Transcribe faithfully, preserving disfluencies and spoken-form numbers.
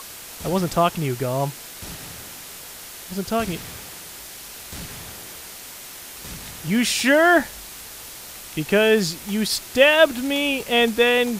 I wasn't talking to you, Gollum. I wasn't talking to you. You sure? Because you stabbed me and then